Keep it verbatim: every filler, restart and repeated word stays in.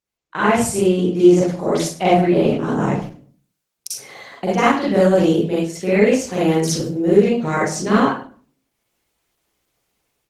I see these, of course, every day in my life. Adaptability makes various plans with moving parts not